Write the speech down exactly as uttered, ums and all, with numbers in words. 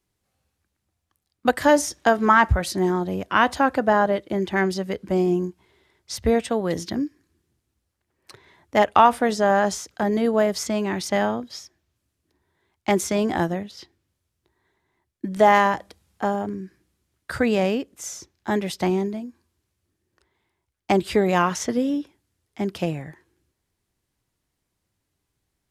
Because of my personality, I talk about it in terms of it being spiritual wisdom that offers us a new way of seeing ourselves and seeing others, that um, creates understanding and curiosity and care.